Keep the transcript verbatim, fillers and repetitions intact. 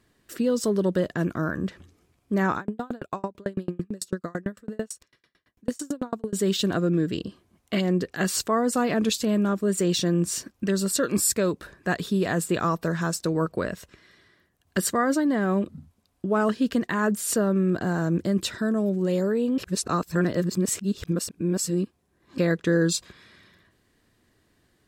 feels a little bit unearned. Now, I'm not at all blaming Mister Gardner for this. This is a novelization of a movie. And as far as I understand novelizations, there's a certain scope that he as the author has to work with. As far as I know, while he can add some um, internal layering, characters,